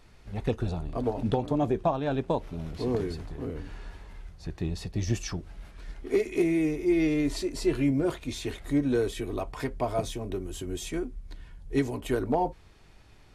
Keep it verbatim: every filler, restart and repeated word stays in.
il y a quelques années, ah bon, dont on avait parlé à l'époque. C'était oui, oui. juste chaud. Et, et, et ces, ces rumeurs qui circulent sur la préparation de ce monsieur, éventuellement